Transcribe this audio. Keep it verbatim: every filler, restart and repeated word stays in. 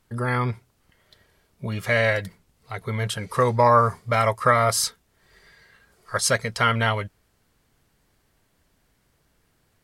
ground. We've had, like we mentioned, Crowbar, Battlecross. Our second time now with